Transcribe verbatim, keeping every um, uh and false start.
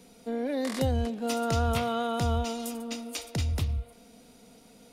जगा